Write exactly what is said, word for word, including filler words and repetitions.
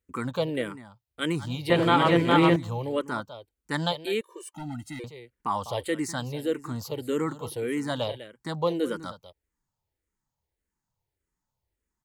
गणकन्या आनी ही जेन्ना आमी घेवन वतात तेन्ना एक हुस्को म्हणजे पावसाच्या दिसांनी जर खंयसर दरड कोसळ्ळी जाल्यार तें बंद जाता.